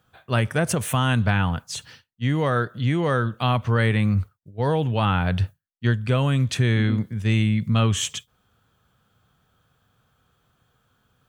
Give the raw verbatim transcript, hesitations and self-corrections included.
like that's a fine balance. You are you are operating worldwide. You're going to the most